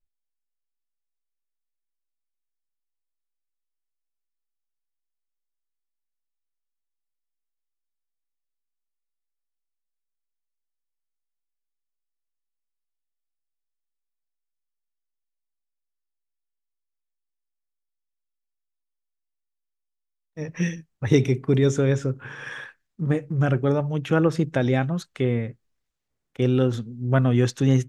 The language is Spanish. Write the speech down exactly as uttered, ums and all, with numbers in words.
Oye, qué curioso eso. Me, me recuerda mucho a los italianos que, que los, bueno, yo estudié